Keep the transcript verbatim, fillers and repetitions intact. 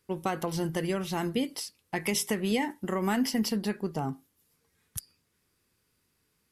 Desenvolupat als anteriors àmbits, aquesta via roman sense executar.